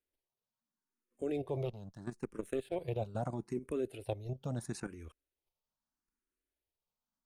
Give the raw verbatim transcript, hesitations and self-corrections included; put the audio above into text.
Un inconveniente de este proceso era el largo tiempo de tratamiento necesario.